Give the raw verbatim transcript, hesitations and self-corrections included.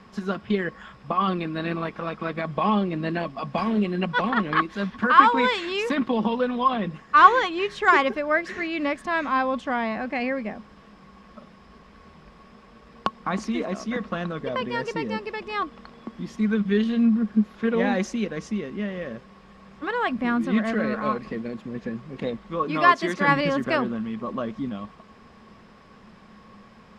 is up here, bong, and then in like like like a bong, and then a, a bong, and then a bong. I mean, it's a perfectly you, simple hole in one. I'll let you try it. If it works for you next time, I will try it. Okay, here we go. I see. I see your plan though, Gravity. Get back down. Get back down. Get back down. You see the vision fiddle? Yeah, I see it. I see it. Yeah, yeah. I'm gonna like bounce you over every rock. Oh, okay, that's my turn. Okay. Well, you no, got this, Gravity. Let's go. You're better than me, but like you know.